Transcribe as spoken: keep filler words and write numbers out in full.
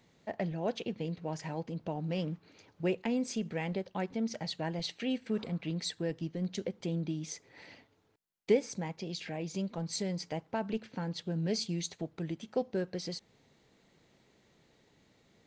A large event was held in Palmeng, where A N C-branded items as well as free food and drinks were given to attendees. This matter is raising concerns that public funds were misused for political purposes.